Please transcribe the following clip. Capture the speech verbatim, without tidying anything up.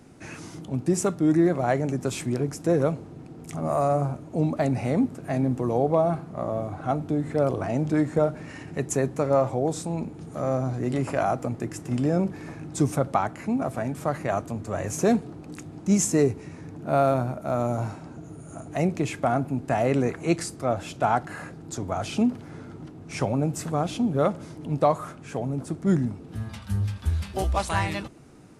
Und dieser Bügel war eigentlich das Schwierigste, ja. Uh, um ein Hemd, einen Pullover, uh, Handtücher, Leintücher et cetera, Hosen uh, jeglicher Art an Textilien zu verpacken auf einfache Art und Weise. Diese uh, uh, eingespannten Teile extra stark zu waschen, schonend zu waschen, ja, und auch schonend zu bügeln.